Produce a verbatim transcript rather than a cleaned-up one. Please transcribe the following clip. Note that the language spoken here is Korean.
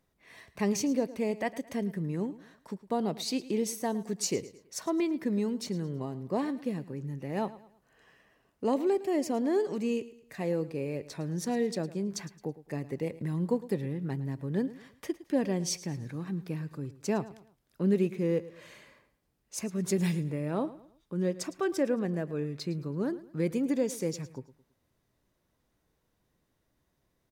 당신 곁에 따뜻한 금융 국번 없이 일삼구칠 서민금융진흥원과 함께하고 있는데요. 러브레터에서는 우리 가요계의 전설적인 작곡가들의 명곡들을 만나보는 특별한 시간으로 함께하고 있죠. 오늘이 그 세 번째 날인데요. 오늘 첫 번째로 만나볼 주인공은 웨딩드레스의 작곡